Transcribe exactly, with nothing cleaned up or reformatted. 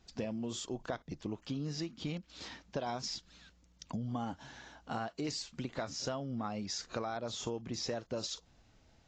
temos o capítulo quinze, que traz uma uh, explicação mais clara sobre certas